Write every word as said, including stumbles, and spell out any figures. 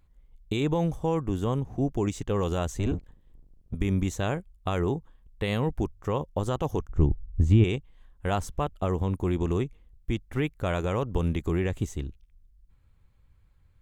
এই বংশৰ দুজন সুপৰিচিত ৰজা আছিল বিম্বিছাৰ আৰু তেওঁৰ পুত্ৰ অজাতশত্ৰু, যিয়ে ৰাজপাট আৰোহণ কৰিবলৈ পিতৃক কাৰাগাৰত বন্দী কৰি ৰাখিছিল।